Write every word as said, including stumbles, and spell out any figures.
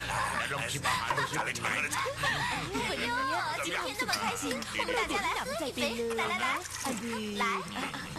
让我们去把韩主席来尝来尝。哎呦，今天那么开心，大家来喝一杯，来来来，来。